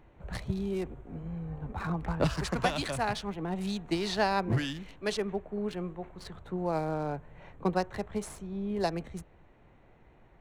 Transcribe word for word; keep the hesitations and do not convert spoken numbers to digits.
Prier, mmh, bah, bah, je peux pas dire que ça a changé ma vie déjà, mais Oui. mais j'aime beaucoup j'aime beaucoup surtout, heu, qu'on doit être très précis, la maîtrise